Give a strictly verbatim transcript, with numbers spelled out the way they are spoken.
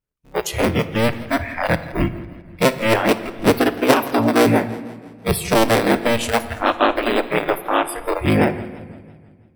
مجھے دیکھ کر حیرت ہوئی کہ اے آئی کتنی ترقی یافتہ ہو گئی ہے. اس شعبے میں پیش رفت ناقابل یقین رفتار سے ہو رہی ہے.